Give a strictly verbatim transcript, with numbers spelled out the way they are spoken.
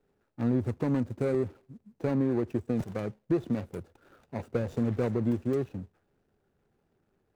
and leave a comment to tell, tell me what you think about this method of passing a double deviation.